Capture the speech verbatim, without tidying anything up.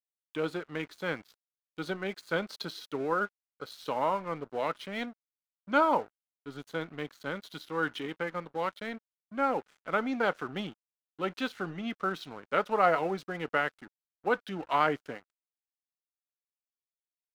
does it make sense? Does it make sense to store a song on the blockchain? No. Does it make sense to store a JPEG on the blockchain? No. And I mean that for me. Like, just for me personally. That's what I always bring it back to. What do I think?